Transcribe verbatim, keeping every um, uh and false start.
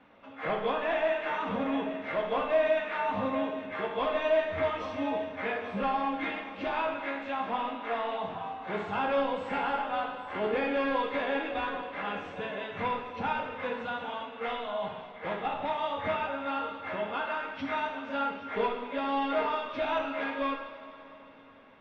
گل مهرو گل مهرو گل خوشبو اطلاقی کرده جهان را به سر و سربر و دل و دلبر مست خود کرده زمان را تو وفا پرور تو ملک منظر دنیا را کرده گل